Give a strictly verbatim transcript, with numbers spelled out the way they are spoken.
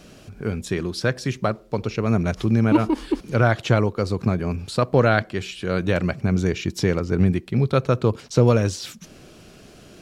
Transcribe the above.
öncélú szex is, bár pontosabban nem lehet tudni, mert a rákcsálók azok nagyon szaporák, és a gyermeknemzési cél azért mindig kimutatható. Szóval ez